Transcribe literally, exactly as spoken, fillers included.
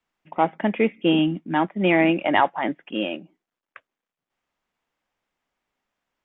cross-country skiing, mountaineering, and alpine skiing.